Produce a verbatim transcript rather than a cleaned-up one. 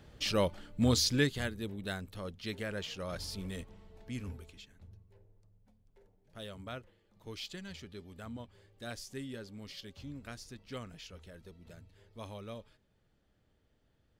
را مسله کرده بودند تا جگرش را از سینه بیرون بکشند. پیامبر کشته نشده بود، اما دسته ای از مشرکین قصد جانش را کرده بودند و حالا